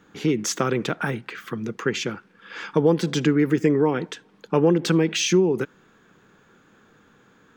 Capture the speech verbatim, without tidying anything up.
head starting to ache from the pressure. I wanted to do everything right. I wanted to make sure that